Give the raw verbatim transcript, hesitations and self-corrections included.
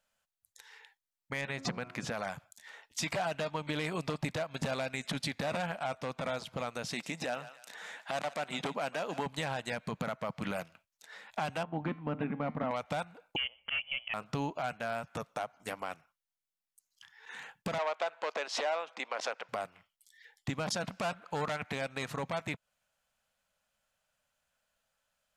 Manajemen gejala. Jika Anda memilih untuk tidak menjalani cuci darah atau transplantasi ginjal, harapan hidup Anda umumnya hanya beberapa bulan. Anda mungkin menerima perawatan, tentu Anda tetap nyaman. Perawatan potensial di masa depan. Di masa depan, orang dengan nefropati